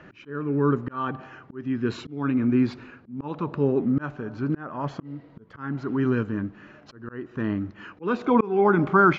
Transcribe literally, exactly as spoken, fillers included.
share the Word of God with you this morning in these multiple methods. Isn't that awesome? The times that we live in. It's a great thing. Well, let's go to the Lord in prayer.